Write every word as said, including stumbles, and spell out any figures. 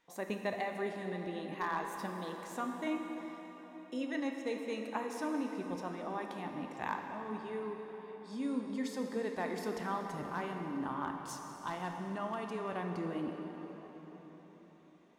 So I think that every human being has to make something, even if they think, I, so many people tell me, oh, I can't make that. Oh, you, you, you're so good at that. You're so talented. I am not. I have no idea what I'm doing.